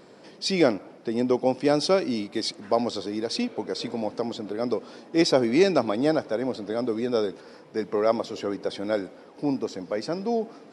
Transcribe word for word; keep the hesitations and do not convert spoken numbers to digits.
sigan teniendo confianza y que vamos a seguir así, porque así como estamos entregando esas viviendas, mañana estaremos entregando viviendas del, del programa sociohabitacional Juntos en Paysandú.